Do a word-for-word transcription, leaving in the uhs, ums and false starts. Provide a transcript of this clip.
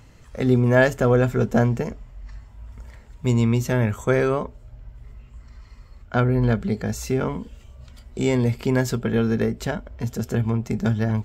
eliminar esta bola flotante, minimizan el juego, abren la aplicación y en la esquina superior derecha estos tres puntitos le dan